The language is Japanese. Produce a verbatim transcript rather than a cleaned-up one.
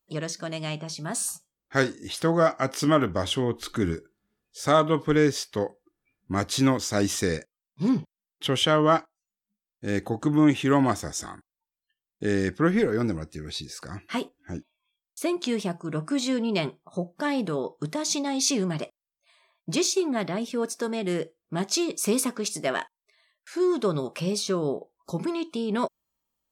よろしくお願いいたします。はい。人が集まる場所を作る。サードプレイスと街の再生。うん。著者は、えー、国分弘正さん。えー、プロフィールを読んでもらってよろしいですか？はい。はい。せんきゅうひゃくろくじゅうにねん、北海道歌志内市生まれ。自身が代表を務める町政策室では、風土の継承、コミュニティの